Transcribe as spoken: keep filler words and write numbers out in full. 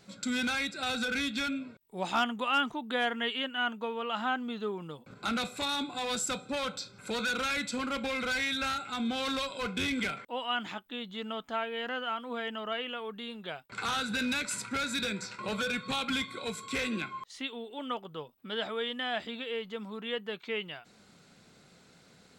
to unite as a region. waxaan go'aan ku gaarnay in aan gobol ahaan midowno and affirm our support for the right honorable Raila Amolo Odinga oo aan xaqiijino taageerada aan u hayno Raila Odinga as the next president of the Republic of Kenya si uu u noqdo madaxweynaha xiga ee Jamhuuriyadda Kenya.